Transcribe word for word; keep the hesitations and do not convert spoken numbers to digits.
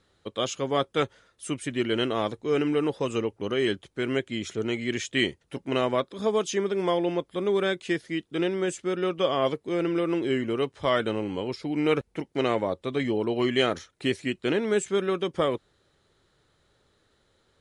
Taşgabatda subsidiyalenen azyk önümlerini hozurluklara eltip bermek işlerine girişdi. Türkmenabatlyk habarçymyzyň maglumatlaryna görä kesgitlenen mösberlerde azyk önümleriniň öýleri paýlanylmagy şugunlar Türkmenabatda da ýoly goýulýar. Kesgitlenen mösberlerde